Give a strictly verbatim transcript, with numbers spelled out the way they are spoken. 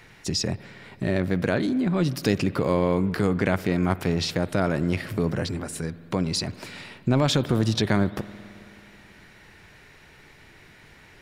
się wybrali. Nie chodzi tutaj tylko o geografię, mapy świata, ale niech wyobraźnia was poniesie. Na wasze odpowiedzi czekamy po